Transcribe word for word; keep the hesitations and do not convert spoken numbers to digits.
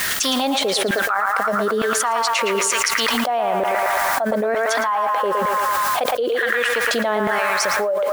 sixteen inches from the bark of a medium-sized tree six feet in diameter on the North Tenaya pavement, had eight hundred fifty-nine layers of wood.